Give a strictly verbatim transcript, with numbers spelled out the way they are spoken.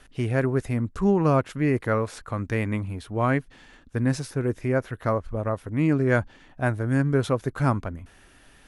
He had with him two large vehicles containing his wife, the necessary theatrical paraphernalia, and the members of the company.